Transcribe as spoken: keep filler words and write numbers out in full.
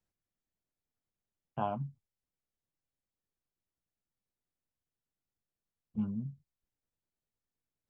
Tá. Hum.